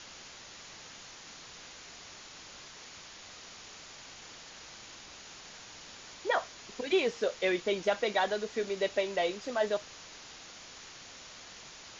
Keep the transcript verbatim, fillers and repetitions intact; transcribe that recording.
Não, por isso, eu entendi a pegada do filme independente, mas eu